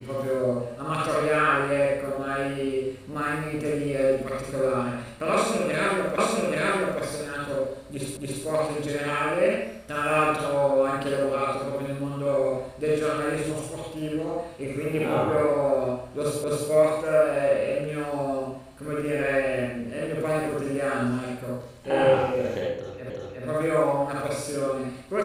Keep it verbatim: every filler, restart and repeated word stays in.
proprio amatoriali, ecco, mai, mai niente di, di particolare. Però sono grande, sono grande appassionato di, di sport in generale, tra l'altro ho anche lavorato proprio nel mondo del giornalismo sportivo e quindi proprio lo, lo sport è il mio, come dire, è il mio pane quotidiano, ecco. Ah, è, perfetto, perfetto. È, è proprio una passione.